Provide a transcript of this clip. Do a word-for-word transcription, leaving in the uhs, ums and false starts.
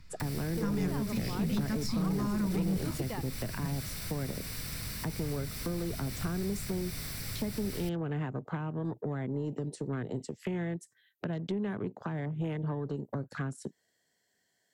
I learned in military are a being an executive that I have supported. I can work fully autonomously, checking in when I have a problem or I need them to run interference, but I do not require hand-holding or constant